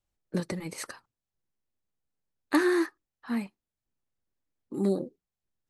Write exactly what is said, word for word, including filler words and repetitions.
乗ってないですか？ああー、はい。もう、